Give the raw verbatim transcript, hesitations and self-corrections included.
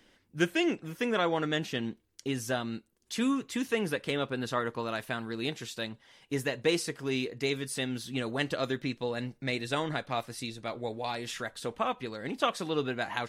The thing, the thing that I want to mention is um, two two things that came up in this article that I found really interesting. Is that basically David Sims, you know, went to other people and made his own hypotheses about, well, why is Shrek so popular? And he talks a little bit about how